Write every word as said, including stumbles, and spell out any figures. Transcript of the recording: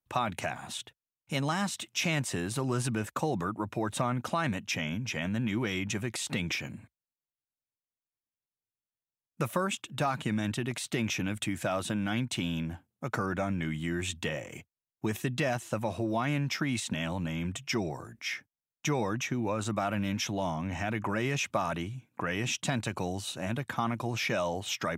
podcast. In Last Chances, Elizabeth Colbert reports on climate change and the new age of extinction. The first documented extinction of two thousand nineteen occurred on New Year's Day, with the death of a Hawaiian tree snail named George. George, who was about an inch long, had a grayish body, grayish tentacles, and a conical shell striped